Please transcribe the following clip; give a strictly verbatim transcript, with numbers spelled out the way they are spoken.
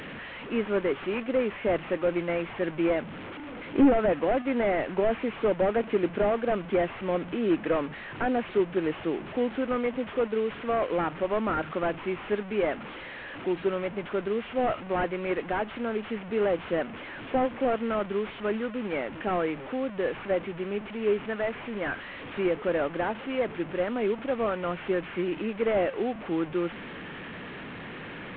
izvodeći igre iz Hercegovine i Srbije. I ove godine gosti su obogatili program pjesmom i igrom, a nastupili su Kulturno-umjetničko društvo Lapovo Markovac iz Srbije, Kulturno-umjetničko društvo Vladimir Gaćinović iz Bileće, Folklorno društvo Ljubinje, kao i Kud Sveti Dimitrije iz Nevesinja, čije koreografije pripremaju upravo nosioci igre u Kudu.